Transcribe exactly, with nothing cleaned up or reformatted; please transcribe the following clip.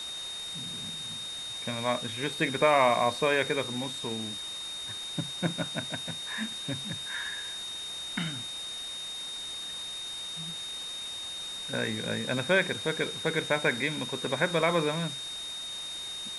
كان الع- الجويستيك بتاع عصاية كده في النص و... ايوه ايوه، انا فاكر فاكر فاكر ساعتها الجيم كنت بحب العبها زمان.